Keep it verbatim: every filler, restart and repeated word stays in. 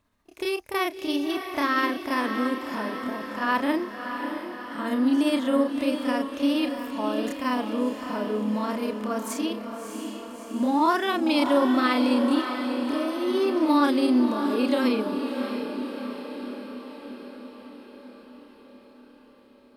बितेका केही तारका रुखहरूका कारण हामीले रोपेका केही फलका रुखहरू मरेपछि म र मेरो माली निकै मलिन भइरह्यौँ।